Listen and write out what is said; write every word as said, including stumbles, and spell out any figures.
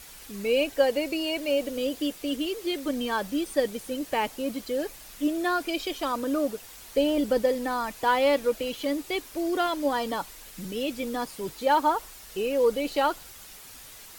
में कदें बी एह् मेद नेईं कीती ही जे बुनियादी सर्विसिंग पैकेज च इन्ना किश शामल होग। तेल बदलना, टायर रोटेशन ते पूरा मुआयना। में जिन्ना सोचेआ हा, एह् ओह्दे शा